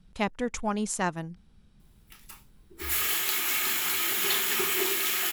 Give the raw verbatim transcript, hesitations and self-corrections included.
Chapter twenty-seven.